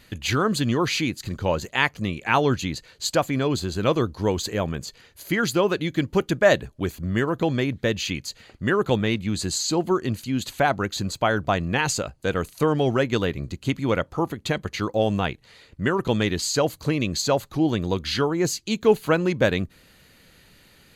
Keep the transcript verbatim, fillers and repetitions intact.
The germs in your sheets can cause acne, allergies, stuffy noses, and other gross ailments. Fears, though, that you can put to bed with Miracle Made bed sheets. Miracle Made uses silver-infused fabrics inspired by NASA that are thermoregulating to keep you at a perfect temperature all night. Miracle Made is self-cleaning, self-cooling, luxurious, eco-friendly bedding